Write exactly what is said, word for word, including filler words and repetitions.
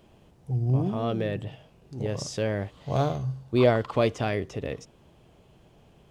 Ooh. Mohammed. Yes, sir. Wow. We are quite tired today.